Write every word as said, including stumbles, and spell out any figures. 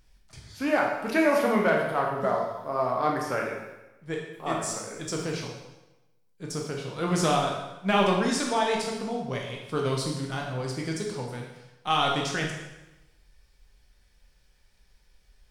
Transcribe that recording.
So yeah, Potato's coming back to Taco Bell. Uh, I'm excited. The, I'm it's, excited. It's official. It's official. It was uh now the reason why they took them away, for those who do not know, is because of COVID. Uh, they trans